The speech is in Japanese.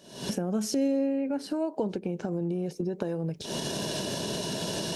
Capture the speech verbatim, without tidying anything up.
私が小学校の時に多分 ディーエス 出たような気